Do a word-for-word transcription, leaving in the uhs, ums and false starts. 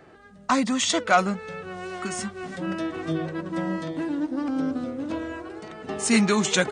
Haydi hoşça kalın kızım. Sen de hoşça